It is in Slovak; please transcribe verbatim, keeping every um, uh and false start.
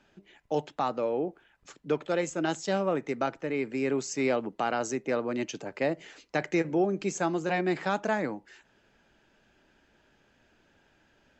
odpadov, do ktorej sa nasťahovali tie baktérie, vírusy alebo parazity alebo niečo také, tak tie buňky samozrejme chátrajú.